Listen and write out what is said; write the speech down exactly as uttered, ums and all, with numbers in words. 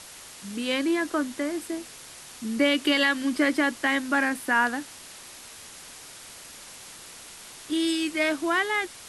Viene y acontece de que la muchacha está embarazada y dejó a la